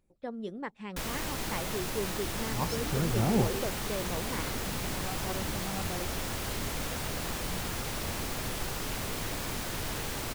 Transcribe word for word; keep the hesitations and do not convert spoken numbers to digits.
trong những mặt hàng khá hot tại thị trường Việt Nam với những điểm nổi bật về mẫu mã.